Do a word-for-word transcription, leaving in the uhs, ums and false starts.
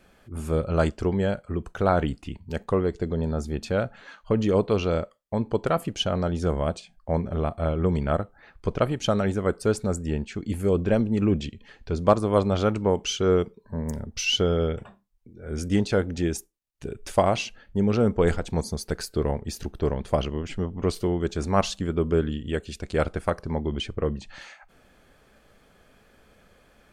w Lightroomie lub Clarity, jakkolwiek tego nie nazwiecie. Chodzi o to, że on potrafi przeanalizować, on, Luminar, potrafi przeanalizować, co jest na zdjęciu i wyodrębni ludzi. To jest bardzo ważna rzecz, bo przy, przy zdjęciach, gdzie jest twarz, nie możemy pojechać mocno z teksturą i strukturą twarzy, bo byśmy po prostu, wiecie, zmarszczki wydobyli i jakieś takie artefakty mogłyby się porobić.